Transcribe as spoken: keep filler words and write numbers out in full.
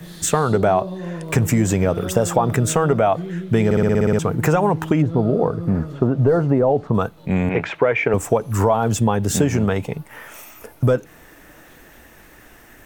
concerned about confusing others. That's why I'm concerned about being a because I want to please the Lord. Mm. So that there's the ultimate mm. expression of what drives my decision making. But